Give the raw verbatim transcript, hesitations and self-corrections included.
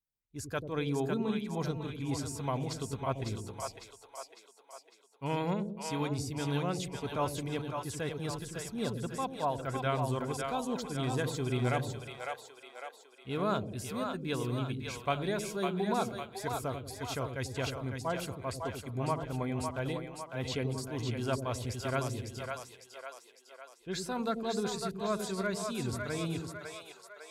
из которой его выманить можно только если самому что-то потребуется. Угу. Сегодня Семен Иванович попытался у меня подписать несколько смет, да попал, когда Анзор высказывал, что нельзя все время работать. «Иван, ты света белого не видишь, погряз своей бумагой», — в сердцах постучал костяшками пальцев по стопке бумаг на моем столе начальник службы безопасности и разведки. «Ты же сам докладываешь о ситуации в России, настроениях